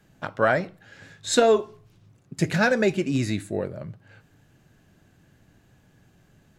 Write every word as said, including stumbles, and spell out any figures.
right? So to kind of make it easy for them,